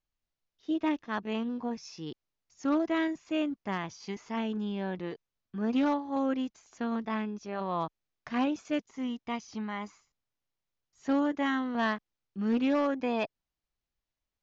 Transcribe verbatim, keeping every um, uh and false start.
日高弁護士相談センター主催による無料法律相談所を開設いたします。相談は無料で